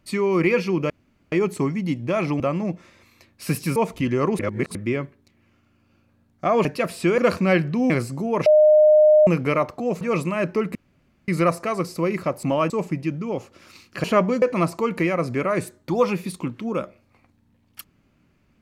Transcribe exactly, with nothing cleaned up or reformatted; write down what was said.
все реже удается увидеть даже удану состязовки или русской борьбе. А уж хотя все играх на льду с гор городков молодежь знает только из рассказов своих отцов, молодцов и дедов. Хотя бы это, насколько я разбираюсь, тоже физкультура.